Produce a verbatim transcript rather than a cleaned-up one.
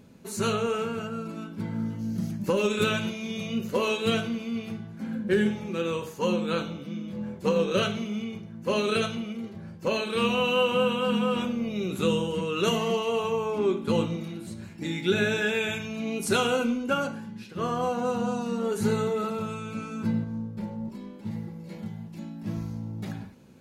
Voran, voran, immer noch voran, voran, voran, voran, so lockt uns die glänzende Straße.